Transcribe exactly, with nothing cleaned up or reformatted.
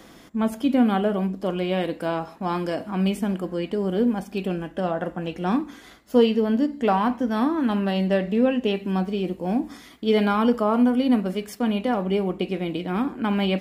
மஸ்கிட்டோனால ரொம்ப தொல்லையாக இருக்கா, வாங்க அமேசானுக்கு போயிட்டு ஒரு மஸ்கிட்டோ நட்டு ஆர்டர் பண்ணிக்கலாம். ஸோ இது வந்து கிளாத்து தான், நம்ம இந்த டியூவல் டேப் மாதிரி இருக்கும். இதை நாலு கார்னர்லேயும் நம்ம ஃபிக்ஸ் பண்ணிவிட்டு அப்படியே ஒட்டிக்க வேண்டியதான். நம்ம